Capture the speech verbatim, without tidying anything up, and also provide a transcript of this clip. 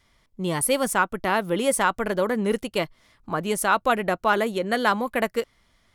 நீ அசைவம் சாப்பிட்டா வெளிய சாப்பிடுறதோட நிறுத்திக்க. மதியம் சாப்பாடு டப்பால என்னலாமோ கிடக்கு.